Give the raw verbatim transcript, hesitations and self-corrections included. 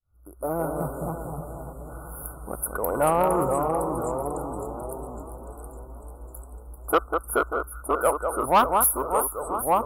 Uh, what's going on? What? What? What?